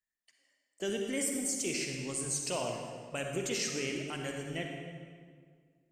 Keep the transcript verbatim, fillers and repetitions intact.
The replacement station was installed by British Rail under the Net